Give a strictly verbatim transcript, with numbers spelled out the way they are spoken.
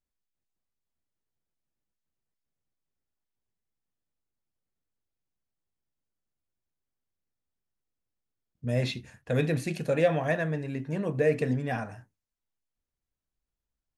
ماشي، طب انت امسكي طريقه معينه من الاتنين وابداي كلميني عنها.